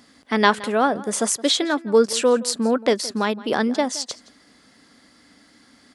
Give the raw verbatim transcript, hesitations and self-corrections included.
And after all, the suspicion of Bulstrode's motives might be unjust.